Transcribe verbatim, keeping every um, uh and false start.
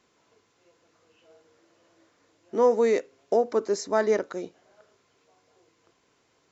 новые опыты с валеркой